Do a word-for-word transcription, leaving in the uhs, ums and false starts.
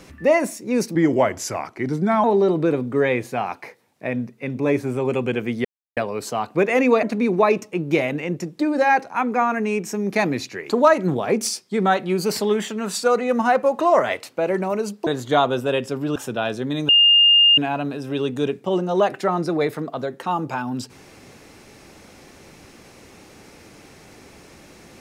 This used to be a white sock. It is now a little bit of gray sock, and in places a little bit of a yellow sock. But anyway, to be white again, and to do that, I'm gonna need some chemistry. To whiten whites, you might use a solution of sodium hypochlorite, better known as B. Its job is that it's a real oxidizer, meaning the atom is really good at pulling electrons away from other compounds.